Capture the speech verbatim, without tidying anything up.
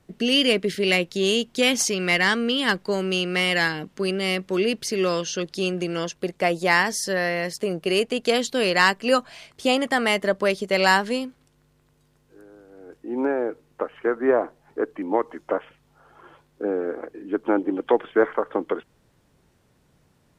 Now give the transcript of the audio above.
πλήρη επιφυλακή και σήμερα, μία ακόμη ημέρα που είναι πολύ υψηλός ο κίνδυνος πυρκαγιάς ε, στην Κρήτη και στο Ηράκλειο. Ποια είναι τα μέτρα που έχετε λάβει? Ε, είναι τα σχέδια ετοιμότητας ε, για την αντιμετώπιση έκτακτων περιστατικών.